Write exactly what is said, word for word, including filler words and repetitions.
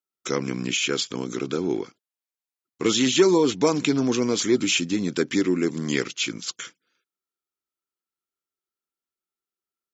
камнем несчастного городового. Разъезжалова с Банкиным уже на следующий день этапировали в Нерчинск.